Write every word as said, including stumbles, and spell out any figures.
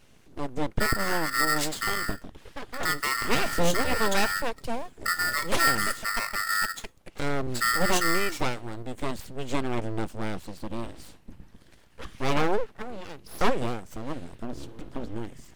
But the people are really responded. Yes, is there an electric too? Yes. Um, we don't need that one because we generate enough laughs as it is. Right on? Oh, yes. Oh, yes. I love that. That was, that was nice.